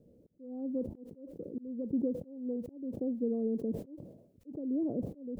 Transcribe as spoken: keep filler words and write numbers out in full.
Sur votre poste, les applications n'ont pas de stage de l'orientation, c'est-à-dire sur le